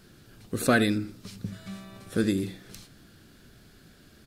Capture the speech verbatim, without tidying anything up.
We're fighting for the